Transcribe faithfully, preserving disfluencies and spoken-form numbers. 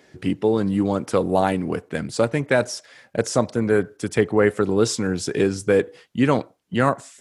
people and you want to align with them. So I think that's that's something to to take away for the listeners, is that you don't you aren't